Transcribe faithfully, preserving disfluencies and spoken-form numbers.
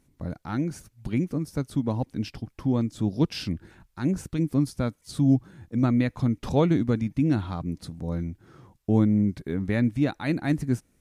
Weil Angst bringt uns dazu, überhaupt in Strukturen zu rutschen. Angst bringt uns dazu, immer mehr Kontrolle über die Dinge haben zu wollen. Und äh, während wir ein einziges